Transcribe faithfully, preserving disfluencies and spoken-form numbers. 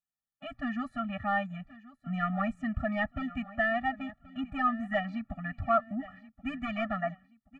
est toujours sur les rails. Néanmoins, si une première pelletée de terre avait été envisagée pour le trois août, des délais dans la